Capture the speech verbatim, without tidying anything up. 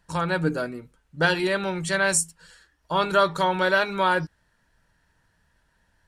خانه بدانیم. بقیه ممکن است آن را کاملا معدل